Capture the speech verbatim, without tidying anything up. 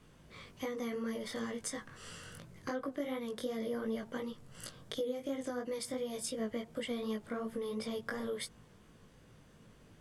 Kääntäen Maiju Saaritsa. Alkuperäinen kieli on japani. Kirja kertoo mestari etsivä Peppusen ja Brownin seikkailuista.